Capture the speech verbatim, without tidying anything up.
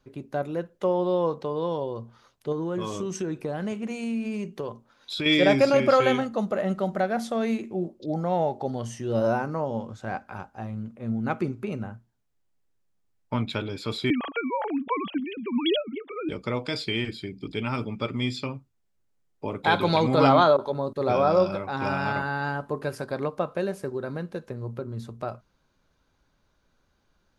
quitarle todo, todo, todo el Ah, sucio y queda negrito. ¿Será sí, que no hay sí, problema en, sí. compra- en comprar gasoil u- uno como ciudadano, o sea, a- a- en, en una pimpina? Cónchale, eso sí. Yo creo que sí, si tú tienes algún permiso, porque Ah, yo como tengo un... am- autolavado, como autolavado. Claro, claro. Ah, porque al sacar los papeles seguramente tengo permiso para...